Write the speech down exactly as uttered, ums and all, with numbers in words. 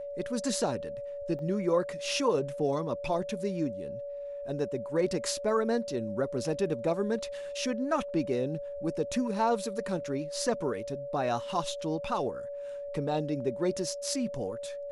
It was decided that New York should form a part of the Union, and that the great experiment in representative government should not begin with the two halves of the country separated by a hostile power, commanding the greatest seaport